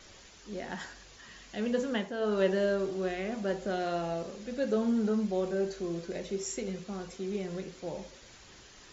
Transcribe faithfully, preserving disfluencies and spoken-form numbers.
Yeah. I mean, doesn't matter whether where, but uh, people don't don't bother to to actually sit in front of T V and wait for